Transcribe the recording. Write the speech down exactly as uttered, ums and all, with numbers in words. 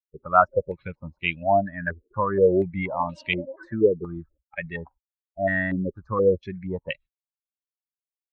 with the last couple of clips on Skate one, and the tutorial will be on Skate two, I believe I did. And the tutorial should be at the